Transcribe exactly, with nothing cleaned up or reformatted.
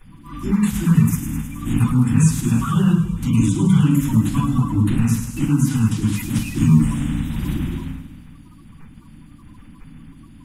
Der Kongress für alle, die Gesundheit von Körper und Geist ganzheitlich verstehen wollen.